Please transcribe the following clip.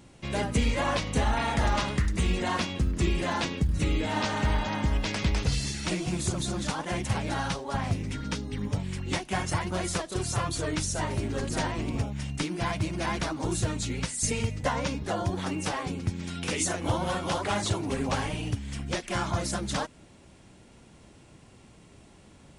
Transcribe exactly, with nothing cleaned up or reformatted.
輕輕鬆鬆坐低睇下喂，一家盞鬼十足三歲細路仔，點解點解咁好相處，蝕底都肯制。其實我愛我家聰會為一家開心坐。